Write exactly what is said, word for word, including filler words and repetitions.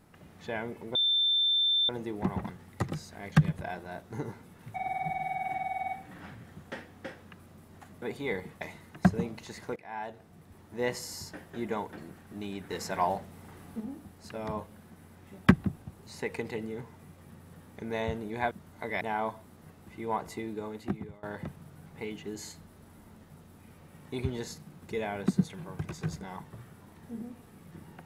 Actually, I'm, I'm going to do one oh one. I actually have to add that. But here, okay. So then you just click add. This, you don't need this at all. Mm-hmm. So just hit continue. And then you have, okay, now if you want to go into your pages, you can just get out of system preferences now. Mm-hmm.